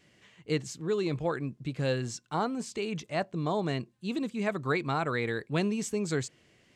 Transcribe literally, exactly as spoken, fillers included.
It's really important because on the stage at the moment, even if you have a great moderator, when these things are